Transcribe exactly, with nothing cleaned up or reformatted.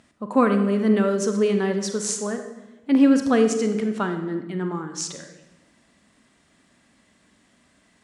Accordingly, the nose of Leonidas was slit, and he was placed in confinement in a monastery.